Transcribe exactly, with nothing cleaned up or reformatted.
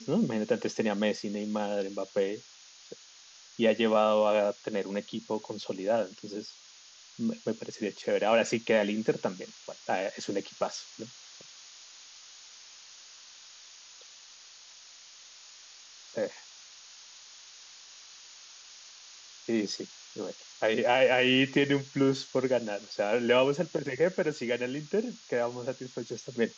¿no? Imagínate, antes tenía Messi, Neymar, Mbappé, y ha llevado a tener un equipo consolidado. Entonces me, me parecería chévere. Ahora sí queda el Inter también, bueno, es un equipazo, ¿no? Sí, sí, sí. Y bueno, ahí, ahí, ahí tiene un plus por ganar. O sea, le vamos al P S G, pero si gana el Inter, quedamos satisfechos también.